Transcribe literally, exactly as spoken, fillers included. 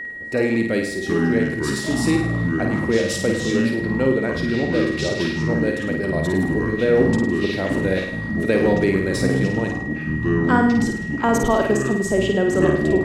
daily basis. You create consistency and you create a space where your children know that actually you're not there to judge, you're not there to make their lives difficult, you're there ultimately to look out for their, for their well-being and their safety online. And as part of this conversation, there was a lot of talk